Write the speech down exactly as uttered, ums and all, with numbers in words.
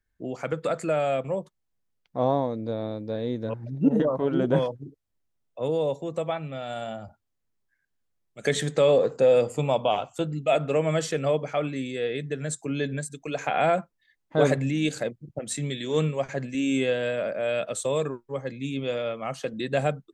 وحبيبته قاتله مراته. اه، ده ده ايه ده؟ هو كل ده؟ اخوه هو واخوه طبعا ما ما كانش في تو- توافق مع بعض. فضل بقى الدراما ماشيه ان هو بيحاول ي- يدي الناس، كل الناس دي كل حقها. حلو. واحد ليه خ- خمسين مليون، واحد ليه آه، آه، اثار، واحد ليه آه، معرفش قد ايه ذهب.